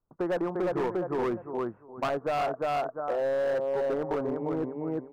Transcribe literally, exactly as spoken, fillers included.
Eu pegaria um Peugeot hoje, hoje, mas já, já, já é, é bem bonito.